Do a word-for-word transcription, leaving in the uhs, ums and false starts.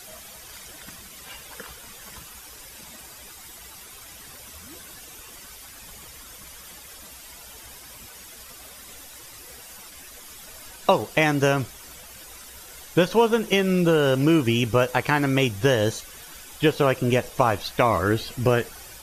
Oh, and um, this wasn't in the movie, but I kind of made this just so I can get five stars. But